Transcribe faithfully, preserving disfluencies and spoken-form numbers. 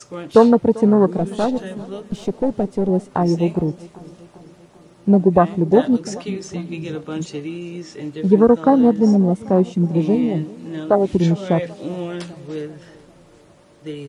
Томно протянула красавица и щекой потерлась о его грудь. На губах любовника его рука медленным ласкающим движением стала перемещаться